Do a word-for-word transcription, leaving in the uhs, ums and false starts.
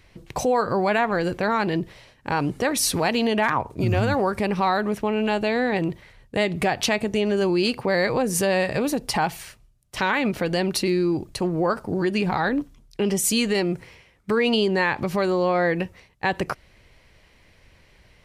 court or whatever that they're on. And um, they're sweating it out. You mm-hmm. know, they're working hard with one another, and they had gut check at the end of the week where it was a, it was a tough time for them to, to work really hard, and to see them bringing that before the Lord at the